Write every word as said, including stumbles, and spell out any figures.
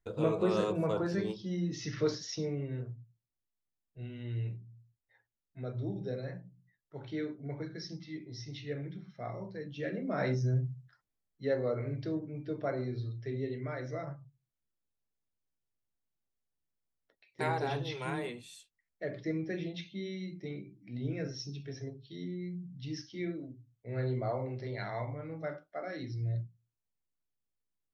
Uma coisa, a, a uma coisa fotinha. que, se fosse assim, um, um- uma dúvida, né? Porque uma coisa que eu senti, sentiria muito falta é de animais, né? E agora, no teu, no teu paraíso, teria animais lá? Tem muita Cara, gente que. animais. É, porque tem muita gente que tem linhas assim de pensamento que diz que o- um animal não tem alma, não vai para o paraíso, né?